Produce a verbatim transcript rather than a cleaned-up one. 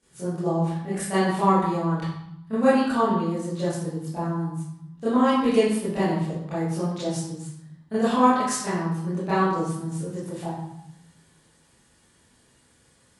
said love, extend far beyond, and when economy has adjusted its balance, the mind begins to benefit by its own justice, and the heart expands in the boundlessness of its effect.